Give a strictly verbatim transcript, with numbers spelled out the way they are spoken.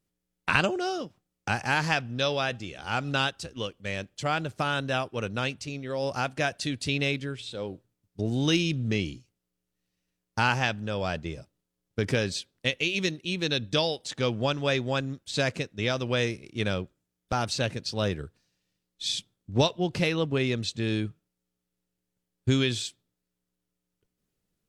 I don't know. I, I have no idea. I'm not t- look, man, trying to find out what a nineteen year old, I've got two teenagers. So believe me, I have no idea, because even, even adults go one way, one second, the other way, you know, five seconds later. What will Caleb Williams do, who is